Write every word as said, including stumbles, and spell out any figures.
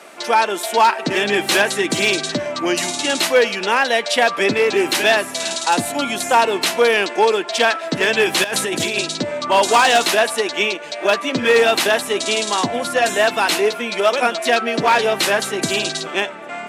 Try to swat, then invest again. When you can pray, you not let chat, then it invest. As soon you start to pray and go to chat, then invest again. But why invest again? What the may invest again? My own self, I live in you. Can't tell me why invest again.